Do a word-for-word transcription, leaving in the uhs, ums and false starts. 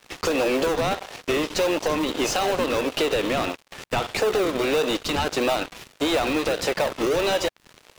그 농도가 일정 범위 이상으로 넘게 되면 약효도 물론 있긴 하지만 이 약물 자체가 원하지